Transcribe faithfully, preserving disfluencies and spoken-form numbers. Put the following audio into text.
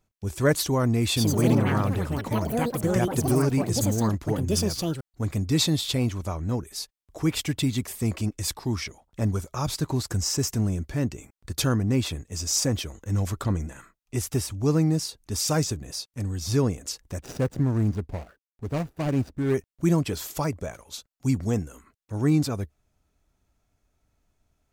With threats to our nation She's waiting around every corner, adaptability is more important than ever. When conditions change without notice, quick strategic thinking is crucial. And with obstacles consistently impending, determination is essential in overcoming them. It's this willingness, decisiveness, and resilience that sets Marines apart. With our fighting spirit, we don't just fight battles, we win them. Marines are the